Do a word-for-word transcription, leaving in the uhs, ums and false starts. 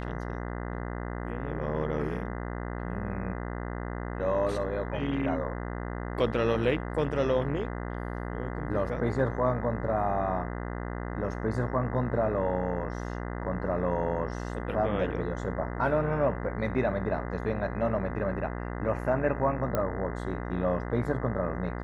Viéndolo ahora bien. Mm, yo lo veo complicado. Y contra los Lakers, contra los Knicks. Los Pacers juegan contra. Los Pacers juegan contra los. Contra los Thunder, que yo sepa. Ah, no, no, no, mentira, mentira. Te estoy engañando. No, no, mentira, mentira. Los Thunder juegan contra los Wolves, sí. Y los Pacers contra los Knicks.